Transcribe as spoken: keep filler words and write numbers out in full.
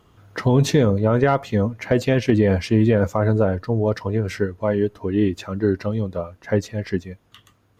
重庆杨家坪拆迁事件是一件发生在中国重庆市关于土地强制征用的拆迁事件。